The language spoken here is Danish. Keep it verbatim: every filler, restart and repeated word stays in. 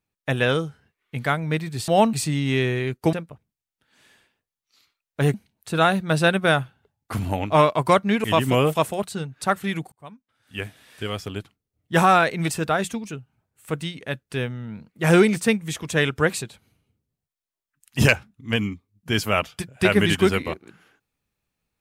er lavet en gang midt i det morgen. Jeg kan sige uh, god december. Og jeg, til dig, Mads Anneberg. Godmorgen. Og, og godt nyt fra, fra, fra fortiden. Tak fordi du kunne komme. Ja, det var så lidt. Jeg har inviteret dig i studiet, fordi at øhm, jeg havde jo egentlig tænkt, at vi skulle tale Brexit. Ja, men det er svært. Det, det kan vi sgu ikke.